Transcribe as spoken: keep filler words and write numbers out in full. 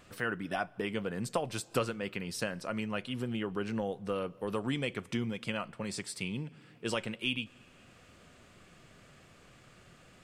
fair to be that big of an install just doesn't make any sense. I mean, like even the original, the or the remake of Doom that came out in twenty sixteen is like an eighty